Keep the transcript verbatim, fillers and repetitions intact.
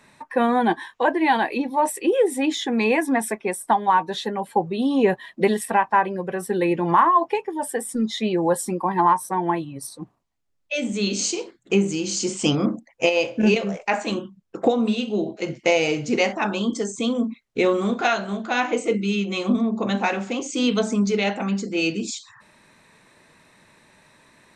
Bacana. Ô, Adriana, e, você, e existe mesmo essa questão lá da xenofobia, deles tratarem o brasileiro mal? O que que você sentiu, assim, com relação a isso? Existe, existe sim. É, eu, Uhum. assim, comigo, é, diretamente, assim, eu nunca, nunca recebi nenhum comentário ofensivo, assim, diretamente deles.